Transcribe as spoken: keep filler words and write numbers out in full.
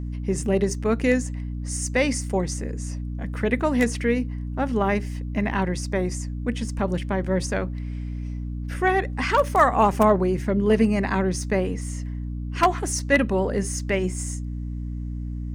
His latest book is Space Forces, A Critical History of Life in Outer Space, which is published by Verso. Fred, how far off are we from living in outer space? How hospitable is space?